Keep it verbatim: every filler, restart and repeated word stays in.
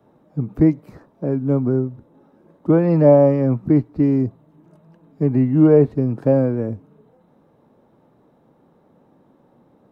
and pick at number twenty-nine and fifty in the U S and Canada.